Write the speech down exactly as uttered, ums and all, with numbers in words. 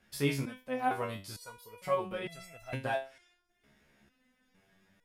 season they have run into some sort of trouble, but it's just they've had that